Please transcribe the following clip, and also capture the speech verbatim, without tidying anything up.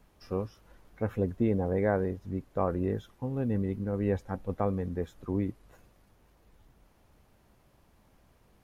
esforços reflectien a vegades victòries on l'enemic no havia estat totalment destruït.